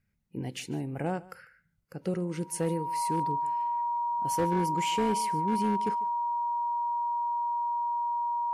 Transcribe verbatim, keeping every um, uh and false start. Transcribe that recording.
и ночной мрак, который уже царил всюду, особенно сгущаясь в узеньких